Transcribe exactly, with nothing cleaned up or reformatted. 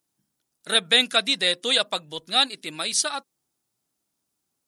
Rebengka di detoy a pagbutngan iti maysa at